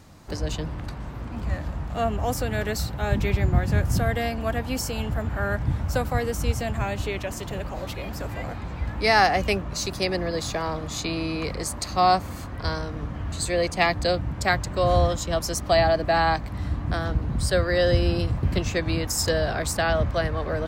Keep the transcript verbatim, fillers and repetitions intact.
position. Okay. Um, also noticed uh, J J Marza starting. What have you seen from her so far this season? How has she adjusted to the college game so far? Yeah, I think she came in really strong. She is tough. Um, she's really tacti- tactical. She helps us play out of the back. Um, so really contributes to our style of play and what we're looking